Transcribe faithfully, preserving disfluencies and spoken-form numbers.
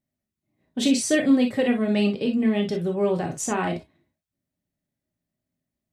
Well, she certainly could have remained ignorant of the world outside.